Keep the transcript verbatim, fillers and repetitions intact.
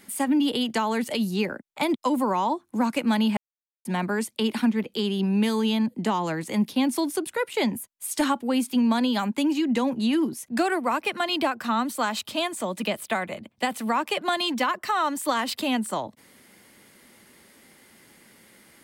seventy-eight dollars a year. And overall, Rocket Money has members eight hundred eighty million dollars in canceled subscriptions. Stop wasting money on things you don't use. Go to rocketmoney.com slash cancel to get started. That's rocketmoney.com slash cancel.